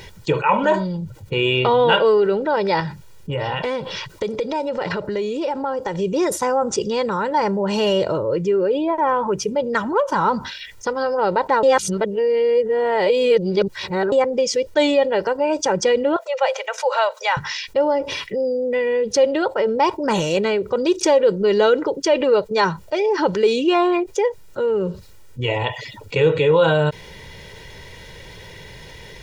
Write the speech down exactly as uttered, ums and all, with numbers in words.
trượt ống đó. Ừ. Thì Ồ, nó ừ đúng rồi nhỉ. Dạ. Ê, tính tính ra như vậy hợp lý em ơi, tại vì biết là sao không, chị nghe nói là mùa hè ở dưới uh, Hồ Chí Minh nóng lắm phải không, xong xong rồi bắt đầu em đi Suối Tiên rồi có cái trò chơi nước như vậy thì nó phù hợp nhỉ. Đâu ơi, chơi nước vậy mát mẻ này, con nít chơi được, người lớn cũng chơi được nhỉ. Ấy hợp lý ghê chứ. Ừ. Dạ, kiểu kiểu uh,